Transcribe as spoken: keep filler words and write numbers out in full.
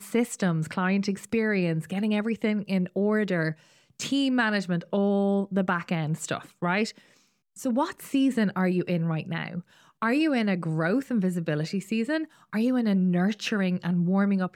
systems, client experience, getting everything in order, team management, all the back end stuff, right? So what season are you in right now? Are you in a growth and visibility season? Are you in a nurturing and warming up